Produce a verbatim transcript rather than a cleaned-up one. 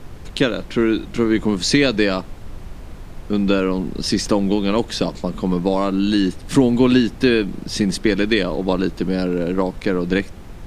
Tror, tror vi kommer få se det under de sista omgångarna också, att man kommer vara lite, frångå lite sin spelidé och vara lite mer rakare och direkt